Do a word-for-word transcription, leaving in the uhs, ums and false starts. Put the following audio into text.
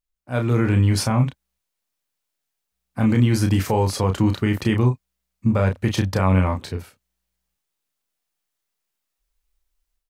I've loaded a new sound. I'm going to use the default sawtooth wavetable, but pitch it down an octave.